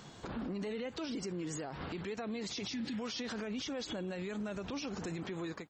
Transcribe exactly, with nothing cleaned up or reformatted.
Не доверять тоже детям нельзя. И при этом чем ты больше их ограничиваешь, наверное, это тоже как-то не приводит к